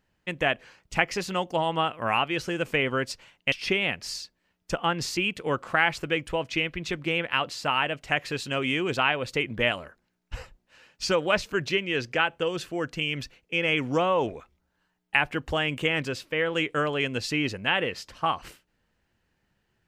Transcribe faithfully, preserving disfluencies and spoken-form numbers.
that Texas and Oklahoma are obviously the favorites, and a chance to unseat or crash the Big twelve championship game outside of Texas and O U is Iowa State and Baylor. So West Virginia's got those four teams in a row after playing Kansas fairly early in the season. That is tough.